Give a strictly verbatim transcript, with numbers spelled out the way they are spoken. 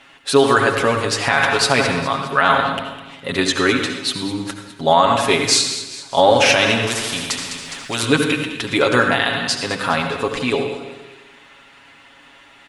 Silver had thrown his hat beside him on the ground, and his great, smooth, blond face, all shining with heat, was lifted to the other man's in a kind of appeal.